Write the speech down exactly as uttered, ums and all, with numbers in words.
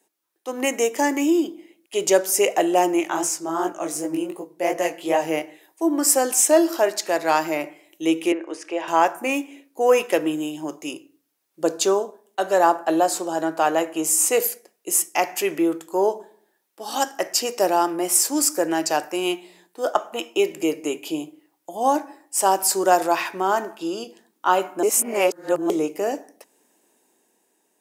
तुमने देखा नहीं कि जब से अल्लाह ने आसमान और ज़मीन को पैदा किया है वो मुसलसल खर्च कर रहा है, लेकिन उसके हाथ में कोई कमी नहीं होती। बच्चों, अगर आप अल्लाह सुब्हानहू तआला की सिफ़त, इस एट्रीब्यूट को बहुत अच्छी तरह महसूस करना चाहते हैं तो अपने इर्द गिर्द देखें और साथ सूरह रहमान की आयत लेकर